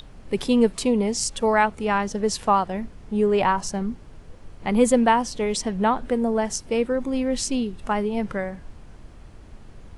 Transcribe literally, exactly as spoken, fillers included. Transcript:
The king of Tunis tore out the eyes of his father, Uliassim, and his ambassadors have not been the less favorably received by the emperor.